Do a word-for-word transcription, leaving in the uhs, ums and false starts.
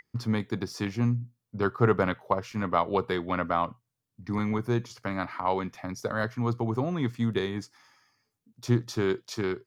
to make the decision. There could have been a question about what they went about doing with it, just depending on how intense that reaction was. But with only a few days to to to